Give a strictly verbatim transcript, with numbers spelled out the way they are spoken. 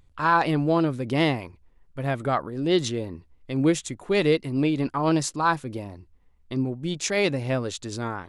I am one of the gang, but have got religion, and wish to quit it and lead an honest life again, and will betray the hellish design.